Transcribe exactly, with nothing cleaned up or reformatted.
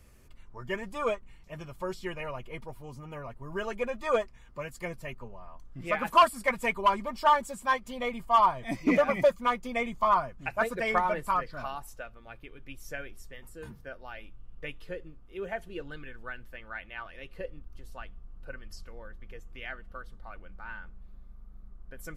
we're going to do it. And then the first year they were like April Fools, and then they're like, we're really going to do it, but it's going to take a while. It's yeah, like, of course it's going to take a while. You've been trying since nineteen eighty-five. Yeah. November fifth, nineteen eighty-five. I That's think what the they problem is the cost of them. Like, it would be so expensive that, like, they couldn't, it would have to be a limited run thing right now. Like, they couldn't just, like, put them in stores because the average person probably wouldn't buy them. But some